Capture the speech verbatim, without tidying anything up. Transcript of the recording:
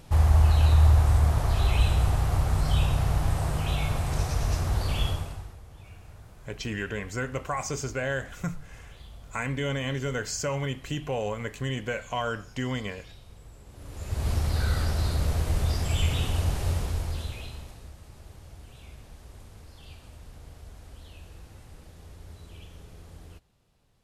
Achieve your dreams. The process is there. I'm doing it, Andy's doing it. There's so many people in the community that are doing it.